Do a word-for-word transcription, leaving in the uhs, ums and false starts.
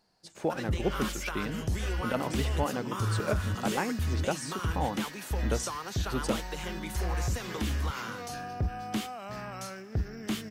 vor einer Gruppe zu stehen und dann auch sich vor einer Gruppe zu öffnen. Allein sich das zu trauen und das sozusagen